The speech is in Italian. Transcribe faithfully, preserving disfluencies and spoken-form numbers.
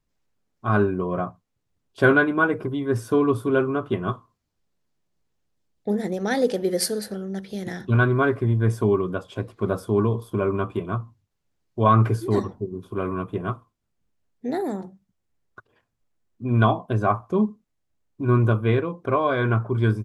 Allora, c'è un animale che vive solo sulla luna piena? Un animale che vive solo sulla luna piena? Un animale che vive solo, da, cioè tipo da solo sulla luna piena? O anche solo No, su- sulla luna piena? no. No, esatto, non davvero, però è una curiosità.